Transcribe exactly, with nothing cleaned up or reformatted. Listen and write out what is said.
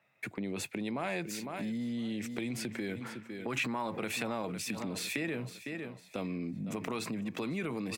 не воспринимает, и, в принципе, очень мало профессионалов действительно в сфере. Там вопрос не в дипломированности,